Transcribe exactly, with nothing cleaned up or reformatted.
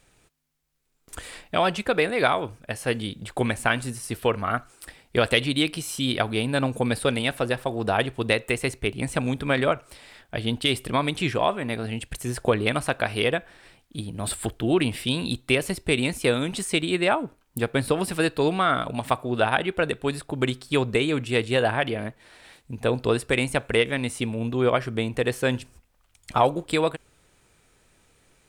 É uma dica bem legal, essa de, de começar antes de se formar. Eu até diria que se alguém ainda não começou nem a fazer a faculdade, puder ter essa experiência, é muito melhor. A gente é extremamente jovem, né? A gente precisa escolher nossa carreira e nosso futuro, enfim, e ter essa experiência antes seria ideal. Já pensou você fazer toda uma, uma faculdade para depois descobrir que odeia o dia a dia da área, né? Então, toda experiência prévia nesse mundo eu acho bem interessante. Algo que eu acredito